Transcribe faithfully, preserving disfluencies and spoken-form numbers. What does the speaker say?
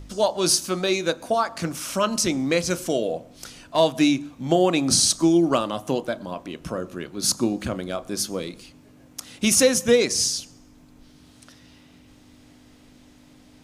What was for me the quite confronting metaphor of the morning school run, I thought that might be appropriate with school coming up this week. He says this: